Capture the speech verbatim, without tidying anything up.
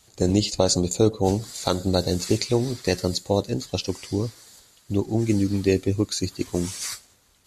Der nicht weißen Bevölkerung fanden bei der Entwicklung der Transportinfrastruktur nur ungenügende Berücksichtigung.